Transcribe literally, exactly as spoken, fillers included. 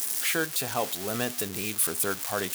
to help limit the need for third-party